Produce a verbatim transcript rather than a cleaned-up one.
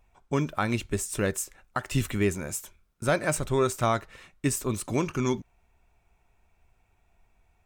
und eigentlich bis zuletzt aktiv gewesen ist. Sein erster Todestag ist uns Grund genug,